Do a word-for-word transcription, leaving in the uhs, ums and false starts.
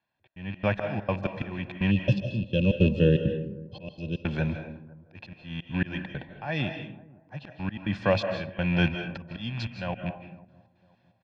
community. Like, I love the P O E community. I think in general they're very positive and they can be really good. I I get really frustrated when the, the leagues know